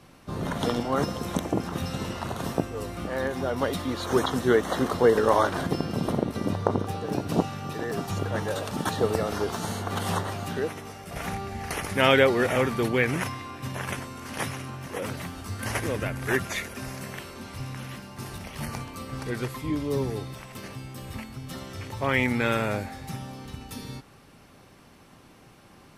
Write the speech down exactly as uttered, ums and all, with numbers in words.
anymore. So, and I might be switching to a toque later on. It is kind of chilly on this trip. Now that we're out of the wind, look at all that birch. There's a few little pine uh,